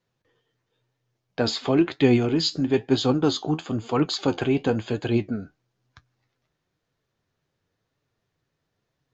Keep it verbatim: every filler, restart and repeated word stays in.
Das Volk der Juristen wird besonders gut von Volksvertretern vertreten.